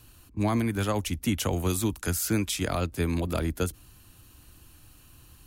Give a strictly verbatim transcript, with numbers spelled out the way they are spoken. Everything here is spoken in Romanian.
oamenii deja au citit și au văzut că sunt și alte modalități